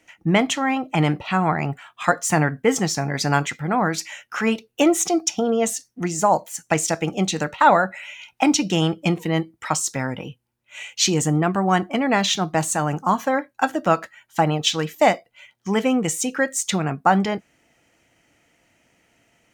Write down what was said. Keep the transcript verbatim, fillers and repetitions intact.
Mentoring and empowering heart-centered business owners and entrepreneurs create instantaneous results by stepping into their power and to gain infinite prosperity. She is a number one international best-selling author of the book Financially Fit, Living the Secrets to an Abundant